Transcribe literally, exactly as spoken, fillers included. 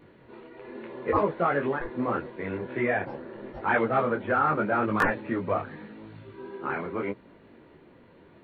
It all started last month in Seattle. I was out of the job and down to my last few bucks. I was looking...